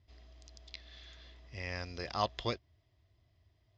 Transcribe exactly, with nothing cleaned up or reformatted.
And the output